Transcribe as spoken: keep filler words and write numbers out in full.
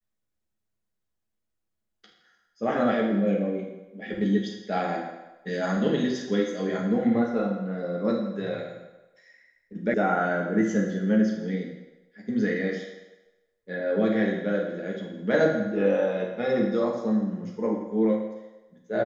صراحة أنا بحب المغرب أوي، بحب اللبس بتاعها. آه، عندهم اللبس كويس أوي. عندهم مثلا آه، الواد الباك بتاع باريس سان جيرمان اسمه إيه؟ حكيم زياش. آه، واجهة للبلد بتاعتهم. البلد آه، المغرب دي أصلا مشهورة بالكورة بسبب